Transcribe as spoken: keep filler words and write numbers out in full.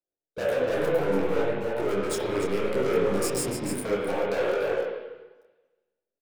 La campaña culminó con el descubrimiento del Mississippi fue cortada.